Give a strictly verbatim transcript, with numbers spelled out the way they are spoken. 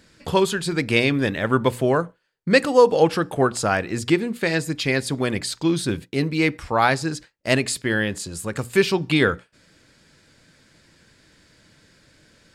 Closer to the game than ever before, Michelob Ultra Courtside is giving fans the chance to win exclusive N B A prizes and experiences like official gear,